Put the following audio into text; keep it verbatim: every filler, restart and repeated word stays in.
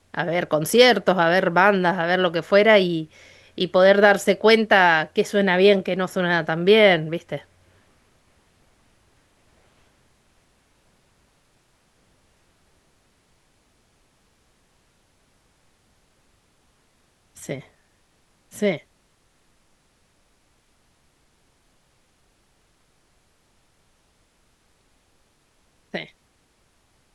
a ver conciertos, a ver bandas, a ver lo que fuera y, y poder darse cuenta qué suena bien, qué no suena tan bien, ¿viste? Sí, sí, sí.